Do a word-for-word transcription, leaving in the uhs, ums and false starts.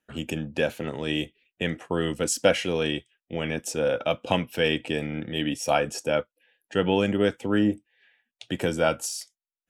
He can definitely improve, especially when it's a, a pump fake and maybe sidestep dribble into a three, because that's